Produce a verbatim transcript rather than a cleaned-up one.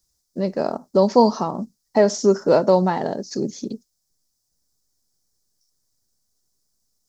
那个龙凤行还有四合都买了主题。